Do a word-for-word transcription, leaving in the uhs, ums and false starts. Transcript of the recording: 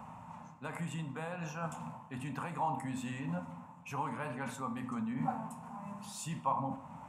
La cuisine belge est une très grande cuisine. Je regrette qu'elle soit méconnue. Si par mon